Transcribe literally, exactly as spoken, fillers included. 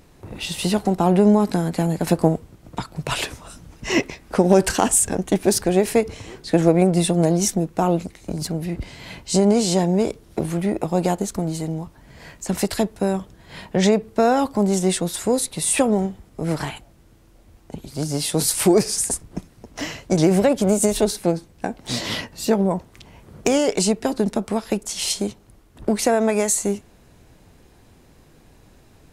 Je suis sûre qu'on parle de moi dans Internet, enfin qu'on qu'on parle de moi, qu'on retrace un petit peu ce que j'ai fait. Parce que je vois bien que des journalistes me parlent, ils ont vu. Je n'ai jamais voulu regarder ce qu'on disait de moi. Ça me fait très peur. J'ai peur qu'on dise des choses fausses, que sûrement vraies. Ils disent des choses fausses. Il est vrai qu'ils disent des choses fausses, hein, sûrement. Et j'ai peur de ne pas pouvoir rectifier, ou que ça va m'agacer.